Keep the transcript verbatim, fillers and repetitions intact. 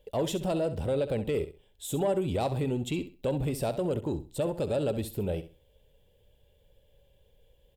ఔషధాల ధరల కంటే సుమారు యాభై నుంచి తొంభై శాతం వరకు చౌకగా లభిస్తున్నాయి.